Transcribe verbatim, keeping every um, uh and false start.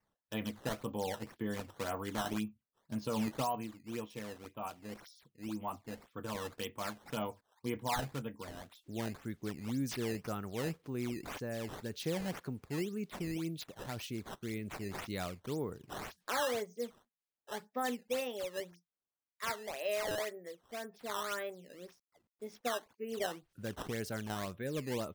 an accessible experience for everybody. And so when we saw these wheelchairs, we thought, this, we want this for Delaware State Park. So we applied for the grant. One frequent user, Don Worthley, says the chair has completely changed how she experiences the outdoors. Oh, it's just a fun thing. It was out in the air and the sunshine. It was just felt freedom. The chairs are now available at